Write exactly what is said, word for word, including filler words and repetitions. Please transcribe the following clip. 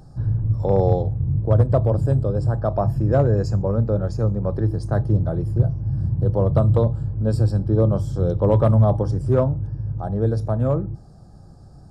o cuarenta por ciento de esa capacidad de desenvolvemento de enerxía undimotriz está aquí en Galicia, e, polo tanto, nese sentido nos eh, coloca nunha posición a nivel español